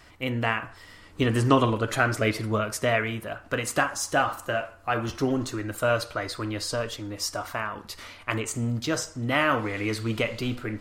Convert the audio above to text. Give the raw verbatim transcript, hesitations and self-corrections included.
in that, you know, there's not a lot of translated works there either. But it's that stuff that I was drawn to in the first place when you're searching this stuff out. And it's just now, really, as we get deeper into